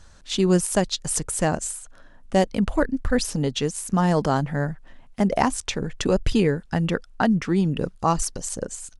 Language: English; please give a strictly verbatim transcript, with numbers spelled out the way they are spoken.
She was such a success that important personages smiled on her and asked her to appear under undreamed-of auspices.